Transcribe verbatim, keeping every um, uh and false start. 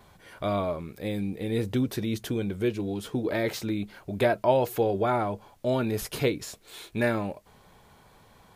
Um, and, and it's due to these two individuals who actually got off for a while on this case. Now,